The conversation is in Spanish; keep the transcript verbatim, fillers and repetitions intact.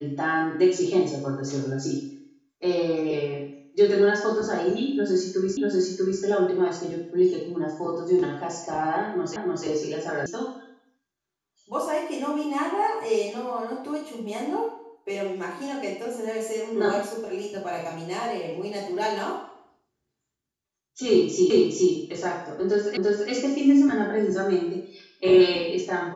tan de exigencia, por decirlo así. Eh, yo tengo unas fotos ahí, no sé si tú viste, no sé si tú viste la última vez que yo publiqué como unas fotos de una cascada, no sé, no sé si las habrás visto. Vos sabés que no vi nada, eh, no, no estuve chusmeando, pero me imagino que entonces debe ser un lugar no. súper lindo para caminar, eh, muy natural, ¿no? Sí, sí, sí, sí, exacto. Entonces, entonces este fin de semana precisamente eh, están